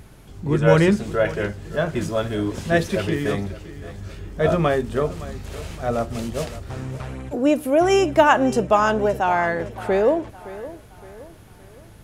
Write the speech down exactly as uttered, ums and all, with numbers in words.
Good He's morning. Our assistant director. Yeah. He's the one who nice to everything. Hear you. I do my job. I love my job. We've really gotten to bond with our crew.